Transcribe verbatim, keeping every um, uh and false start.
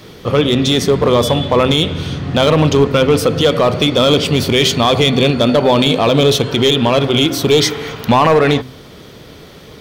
N G Sivaprakasam, Palani நகரமன்ற உறுப்பினர்கள் சத்யா கார்த்திக், தனலட்சுமி சுரேஷ், நாகேந்திரன், தண்டபாணி, அலமேலு சக்திவேல், மலர்விழி, சுரேஷ், மாணவரணி